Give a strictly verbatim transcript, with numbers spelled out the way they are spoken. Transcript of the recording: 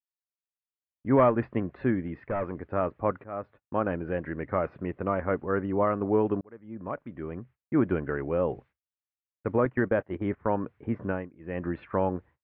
You are listening to the Scars and Guitars podcast. My name is Andrew Mackay-Smith, and I hope wherever you are in the world and whatever you might be doing, you are doing very well. The bloke you're about to hear from, his name is Andrew Strong,